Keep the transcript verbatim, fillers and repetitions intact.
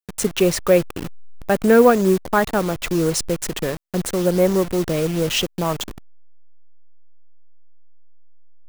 suited Jess greatly, but no one knew quite how much we respected her until the memorable day near Ship Mountain.